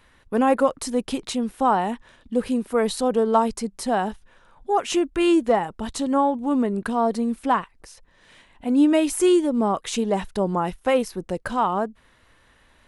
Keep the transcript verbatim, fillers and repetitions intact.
When I got to the kitchen fire, looking for a sod of lighted turf, what should be there but an old woman carding flax? And you may see the mark she left on my face with the card.